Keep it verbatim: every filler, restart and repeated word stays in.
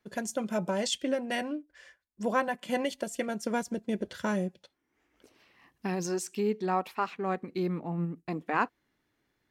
Kannst du ein paar Beispiele nennen? Woran erkenne ich, dass jemand sowas mit mir betreibt? Also es geht laut Fachleuten eben um Entwertung